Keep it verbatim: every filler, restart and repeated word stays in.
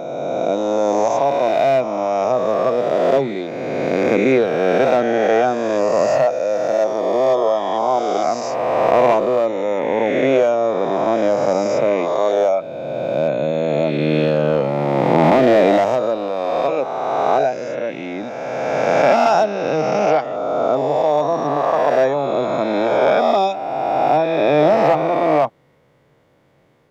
القرآن القولي جدا بيان رؤساء الدول وانعمار الأمر الدول الأوروبية بريطانيا فرنسا إيطاليا ألمانيا إلى هذا الضغط على إسرائيل إما أن تنجح المفاوضات المعقدة يوم الخميس وإما أن ينجح